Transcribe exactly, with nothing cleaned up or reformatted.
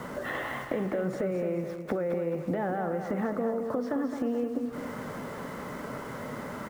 Entonces, pues nada, a veces hago cosas así